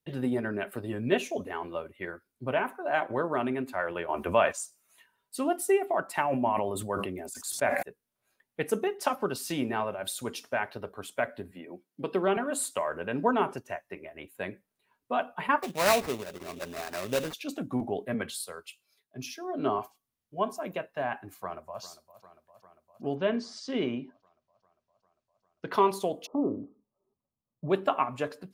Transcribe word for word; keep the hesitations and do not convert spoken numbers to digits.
to the internet for the initial download here, but after that, we're running entirely on device. So let's see if our Tau model is working as expected. It's a bit tougher to see now that I've switched back to the perspective view, but the runner has started and we're not detecting anything. But I have a browser ready on the Nano that is just a Google image search. And sure enough, once I get that in front of us, we'll then see the console change with the objects